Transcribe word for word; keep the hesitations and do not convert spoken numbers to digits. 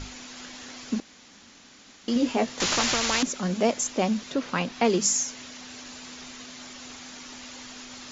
We have to compromise on that stand to find Alice.